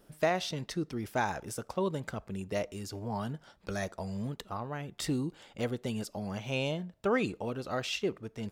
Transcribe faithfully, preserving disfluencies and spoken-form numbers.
Fashion two three five is a clothing company that is one, black owned. All right. Two, everything is on hand. Three, orders are shipped within